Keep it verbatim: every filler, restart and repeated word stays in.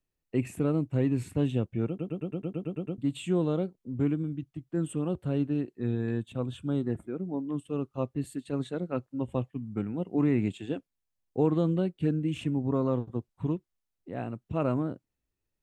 Ekstradan Tay'da staj yapıyorum. Geçici olarak bölümün bittikten sonra Tay'da e, çalışmayı hedefliyorum. Ondan sonra K P S S çalışarak aklımda farklı bir bölüm var. Oraya geçeceğim. Oradan da kendi işimi buralarda kurup yani paramı